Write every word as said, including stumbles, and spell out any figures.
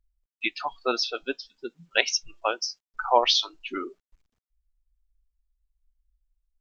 die Tochter des verwitweten Rechtsanwalts Carson Drew.